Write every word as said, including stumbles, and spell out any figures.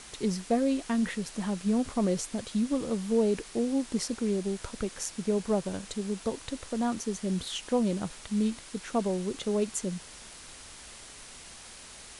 is very anxious to have your promise that you will avoid all disagreeable topics with your brother till the doctor pronounces him strong enough to meet the trouble which awaits him.